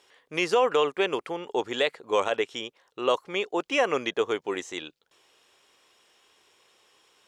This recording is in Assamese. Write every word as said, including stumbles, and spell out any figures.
নিজৰ দলটোৱে নতুন অভিলেখ গঢ়া দেখি লক্ষ্মী অতি আনন্দিত হৈ পৰিছিল।